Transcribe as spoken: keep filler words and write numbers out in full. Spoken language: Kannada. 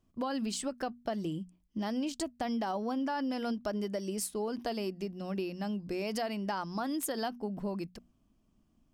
ಫುಟ್ಬಾಲ್ ವಿಶ್ವಕಪ್ಪಲ್ಲಿ ನನ್ನಿಷ್ಟದ್ ತಂಡ ಒಂದಾದ್ಮೇಲೊಂದ್ ಪಂದ್ಯದಲ್ಲಿ ಸೋಲ್ತಲೇ ಇದ್ದಿದ್ ನೋಡಿ ನಂಗ್ ಬೇಜಾರಿಂದ ಮನ್ಸೆಲ್ಲ ಕುಗ್ಗ್‌ಹೋಗಿತ್ತು.